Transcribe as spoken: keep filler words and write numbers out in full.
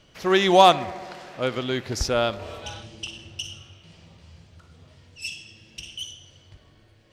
three one over Lucas Serm.